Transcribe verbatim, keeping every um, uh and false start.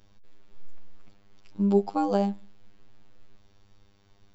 буква Л